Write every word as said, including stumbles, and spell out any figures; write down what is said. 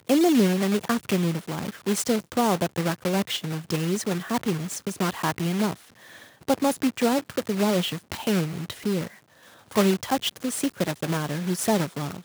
In the noon and the afternoon of life, we still throb at the recollection of days when happiness was not happy enough, but must be drugged with the relish of pain and fear. For he touched the secret of the matter who said of love,